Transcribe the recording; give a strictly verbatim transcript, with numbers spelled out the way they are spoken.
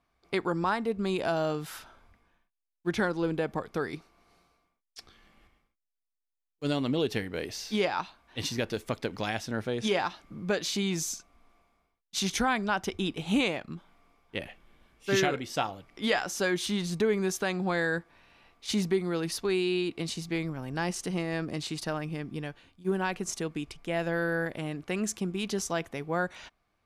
it reminded me of Return of the Living Dead Part three. When they're on the military base. Yeah. And she's got the fucked up glass in her face. Yeah, but she's she's trying not to eat him. Yeah. She's so, trying to be solid. Yeah, so she's doing this thing where she's being really sweet and she's being really nice to him, and she's telling him, you know, you and I could still be together and things can be just like they were.